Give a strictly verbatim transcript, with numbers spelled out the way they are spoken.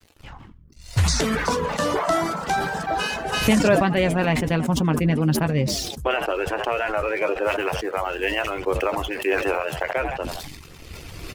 Centro de Pantallas de la E G T, Alfonso Martínez, buenas tardes. Buenas tardes. Hasta ahora en la red de carreteras de la Sierra Madrileña no encontramos incidencias a destacar.